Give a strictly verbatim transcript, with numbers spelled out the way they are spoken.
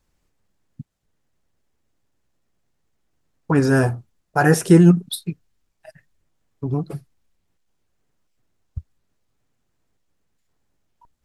Pois é, parece que ele não conseguiu. Uhum.